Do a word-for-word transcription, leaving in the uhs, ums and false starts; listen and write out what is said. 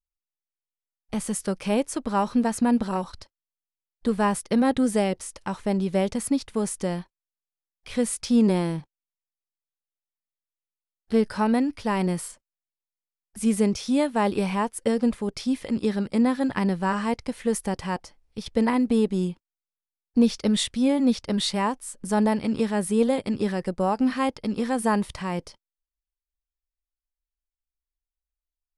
Es ist okay zu brauchen, was man braucht. Du warst immer du selbst, auch wenn die Welt es nicht wusste. Christine. Willkommen, Kleines. Sie sind hier, weil Ihr Herz irgendwo tief in Ihrem Inneren eine Wahrheit geflüstert hat: Ich bin ein Baby. Nicht im Spiel, nicht im Scherz, sondern in Ihrer Seele, in Ihrer Geborgenheit, in Ihrer Sanftheit.